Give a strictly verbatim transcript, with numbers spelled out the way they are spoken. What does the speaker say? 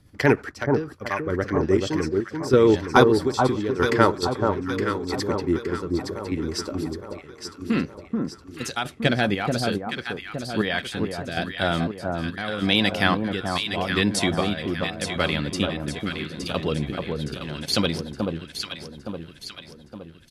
kind of protective about my recommendations. So I will switch to the other account. It's going to be because it's feeding me stuff. Hmm. Hmm. It's, I've kind of had the opposite, kind of had the opposite reaction to that. Um, um, our main account gets logged into by everybody on the team. Everybody is uploading videos. If somebody's somebody somebody somebody somebody